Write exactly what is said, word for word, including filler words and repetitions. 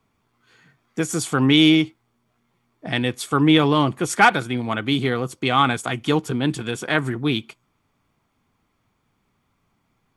This is for me, and it's for me alone, because Scott doesn't even want to be here. Let's be honest. I guilt him into this every week.